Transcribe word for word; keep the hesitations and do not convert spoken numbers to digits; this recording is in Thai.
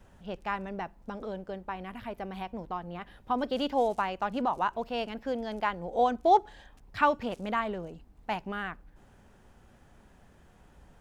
เหตุการณ์มันแบบบังเอิญเกินไปนะถ้าใครจะมาแฮกหนูตอนนี้เพราะเมื่อกี้ที่โทรไปตอนที่บอกว่าโอเคงั้นคืนเงินกันหนูโอนปุ๊บเข้าเพจไม่ได้เลยแปลกมาก